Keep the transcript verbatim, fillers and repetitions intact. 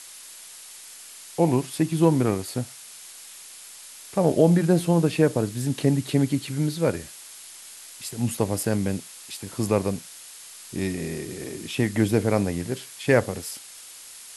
Olur. sekiz on bir arası. Tamam, on birden sonra da şey yaparız. Bizim kendi kemik ekibimiz var ya. İşte Mustafa, sen, ben, işte kızlardan eee, şey Gözde falan da gelir. Şey yaparız.